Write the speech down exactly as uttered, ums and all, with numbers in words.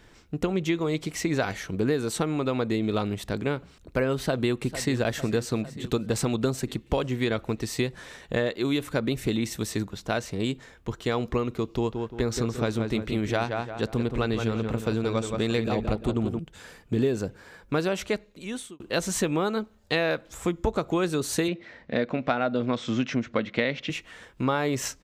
Então me digam aí o que, que vocês acham, beleza? É só me mandar uma D M lá no Instagram para eu saber o que, que vocês acham dessa, de toda, dessa mudança que pode vir a acontecer. É, eu ia ficar bem feliz se vocês gostassem aí, porque é um plano que eu tô pensando faz um tempinho já. Já tô me planejando para fazer um negócio bem legal para todo mundo, beleza? Mas eu acho que é isso. Essa semana é, foi pouca coisa, eu sei, é, comparado aos nossos últimos podcasts, mas